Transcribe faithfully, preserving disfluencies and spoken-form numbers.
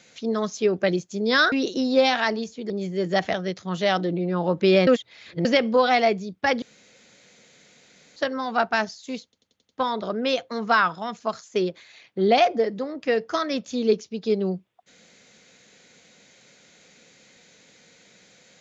financiers aux Palestiniens. Puis hier, à l'issue de la ministre des Affaires étrangères de l'Union européenne, Josep Borrell a dit pas du seulement on ne va pas suspendre, mais on va renforcer l'aide. Donc, qu'en est-il? Expliquez-nous.